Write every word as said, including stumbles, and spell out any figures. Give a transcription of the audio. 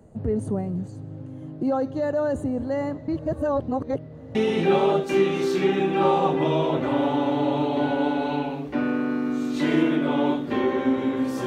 cumplir sueños. Y hoy quiero decirle, fíjese, no que